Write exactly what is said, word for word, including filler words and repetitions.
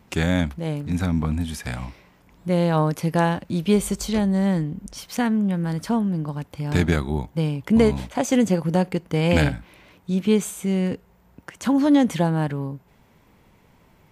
네. 인사 한번 해주세요. 네, 어, 제가 이비에스 출연은 십삼 년 만에 처음인 것 같아요. 데뷔하고? 네. 근데 어. 사실은 제가 고등학교 때 네. 이비에스 그 청소년 드라마로